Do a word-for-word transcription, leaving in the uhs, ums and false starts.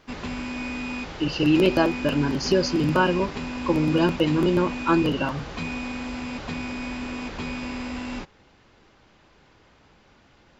El heavy metal permaneció, sin embargo, como un gran fenómeno underground.